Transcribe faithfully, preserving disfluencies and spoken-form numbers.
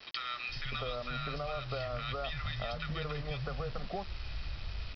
соревноваться за первое место в этом конкурсе.